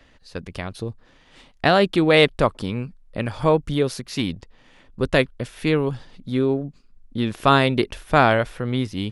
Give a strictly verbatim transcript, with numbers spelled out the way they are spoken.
said the council. "I like your way of talking, and hope you'll succeed, but I fear you you'll find it far from easy.